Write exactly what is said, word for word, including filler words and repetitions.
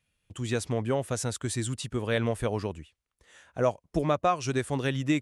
enthousiasme ambiant face à ce que ces outils peuvent réellement faire aujourd'hui. Alors, pour ma part, je défendrai l'idée